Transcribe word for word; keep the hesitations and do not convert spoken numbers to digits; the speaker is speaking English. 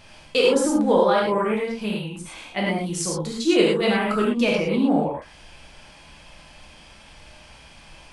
It was the wool I ordered at Haines, and then he sold it to you, and I couldn't get any more.